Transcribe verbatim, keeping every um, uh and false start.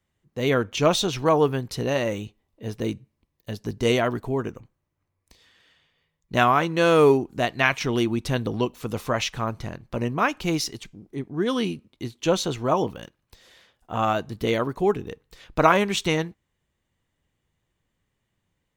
they are just as relevant today as they as the day I recorded them. Now, I know that naturally we tend to look for the fresh content, but in my case, it's it really is just as relevant uh, the day I recorded it. But I understand